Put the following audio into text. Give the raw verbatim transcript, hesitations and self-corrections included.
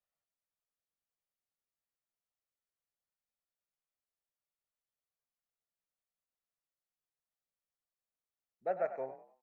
Bah, d'accord.